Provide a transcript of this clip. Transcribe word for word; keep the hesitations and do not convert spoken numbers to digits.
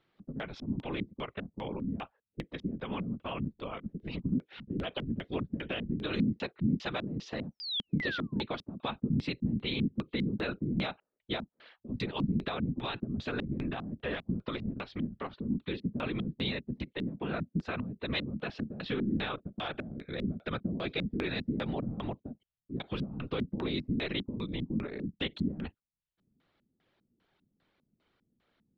käydä poliisikorkeakoulun ja sitten siitä monet valmittua lätävuodelta oli missä välissä ja jos rikos tapahtui, niin sitten tiiputeltiin ja ja osin osin on vaan tämmöistä legendaa, että ja tuli rasmin prosta, mutta kyllä sitä oli niin, että sitten joku sanoi, että meillä on tässä tämä syyllinen ottaa, että ei välttämättä oikein syyllinen sitä murhaa, mutta joku se antoi poliisille rikon niin tekijänä.